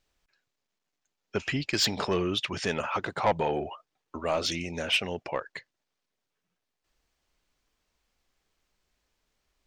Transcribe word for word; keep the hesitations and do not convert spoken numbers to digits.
The peak is enclosed within Hakakabo-Razi National Park.